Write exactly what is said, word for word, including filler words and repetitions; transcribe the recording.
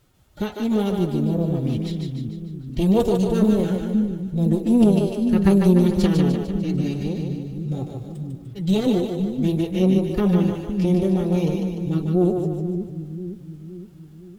Ka imadho gimoro mamit, tiwuotho gi ngamia mondo ing'e kaka ngima chalo e gwenge moko. Diani bende en kama kembe mang'eny mag wuoth